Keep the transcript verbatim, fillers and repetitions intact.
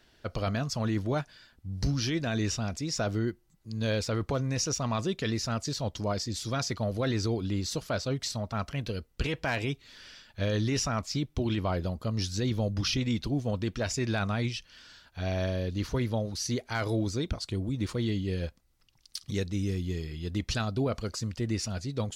promènent, si on les voit bouger dans les sentiers, ça veut ne ça veut pas nécessairement dire que les sentiers sont ouverts. C'est souvent c'est qu'on voit les les surfaceurs qui sont en train de préparer euh, les sentiers pour l'hiver. Donc, comme je disais, ils vont boucher des trous, vont déplacer de la neige. Euh, des fois, ils vont aussi arroser parce que oui, des fois, il y a, il y a, il y a, des, il y a, il y a des plans d'eau à proximité des sentiers. Donc,